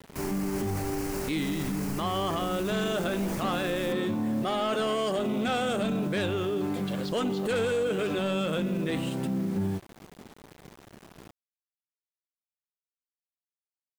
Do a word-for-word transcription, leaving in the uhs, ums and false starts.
Die Mahlen Madonnen wild und tönen nicht.